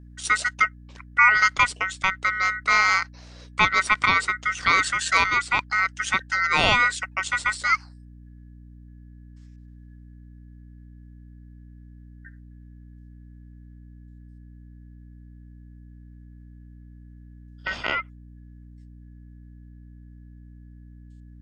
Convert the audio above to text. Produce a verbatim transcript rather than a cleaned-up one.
Si se te publicas constantemente, tal vez a través de tus redes sociales o a tus actividades o cosas así.